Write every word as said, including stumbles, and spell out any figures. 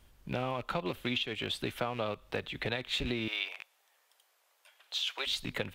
Now, a couple of researchers, they found out that you can actually switch the configuration